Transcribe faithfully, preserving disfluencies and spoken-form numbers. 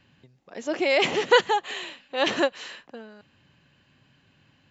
but it's okay